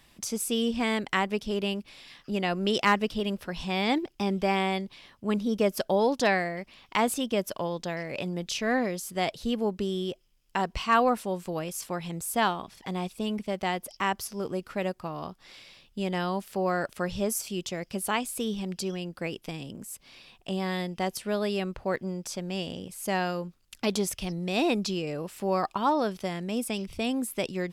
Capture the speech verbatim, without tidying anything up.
to see him advocating, you know, me advocating for him. And then when he gets older, as he gets older and matures, that he will be a powerful voice for himself. And I think that that's absolutely critical, you know, for, for his future, because I see him doing great things. And that's really important to me. So I just commend you for all of the amazing things that you're